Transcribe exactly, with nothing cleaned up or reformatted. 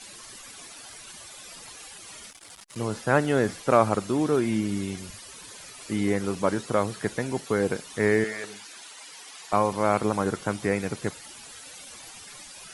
Lo este año es trabajar duro y, y en los varios trabajos que tengo poder eh, ahorrar la mayor cantidad de dinero que